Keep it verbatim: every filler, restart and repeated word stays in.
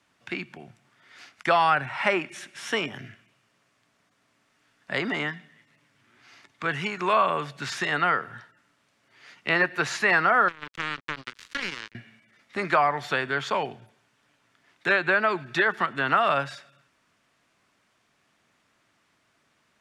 people. God hates sin. Amen. But he loves the sinner. And if the sinner turns from sin, then God will save their soul. They're, they're no different than us.